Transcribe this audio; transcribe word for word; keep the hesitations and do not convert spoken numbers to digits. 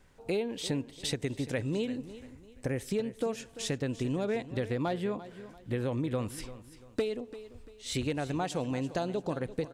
en setenta y tres mil trescientos setenta y nueve desde mayo de dos mil once, pero siguen además aumentando con respecto